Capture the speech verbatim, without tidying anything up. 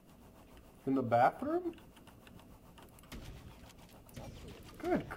In the bathroom? Good.